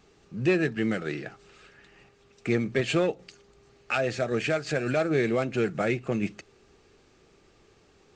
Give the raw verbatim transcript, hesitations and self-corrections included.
desde el primer día, que empezó a desarrollarse a lo largo y a lo ancho del país con distintos